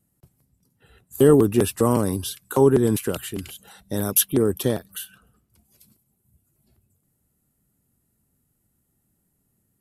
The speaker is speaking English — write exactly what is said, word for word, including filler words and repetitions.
There were just drawings, coded instructions, and obscure text.